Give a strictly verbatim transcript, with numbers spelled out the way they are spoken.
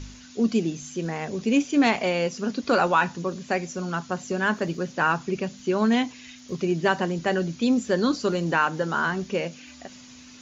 Utilissime, utilissime e soprattutto la whiteboard, sai che sono un'appassionata di questa applicazione utilizzata all'interno di Teams, non solo in D A D ma anche